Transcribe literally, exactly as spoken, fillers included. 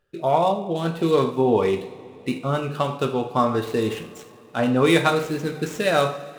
All want to avoid the uncomfortable conversations. I know your house isn't for sale,